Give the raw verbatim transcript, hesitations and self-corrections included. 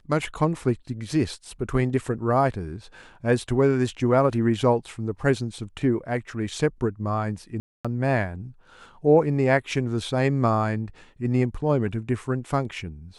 Much conflict exists between different writers as to whether this duality results from the presence of two actually separate minds in one man, or in the action of the same mind in the employment of different functions.